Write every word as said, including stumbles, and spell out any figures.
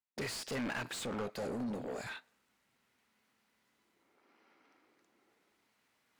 Jestem absoluta unruhe.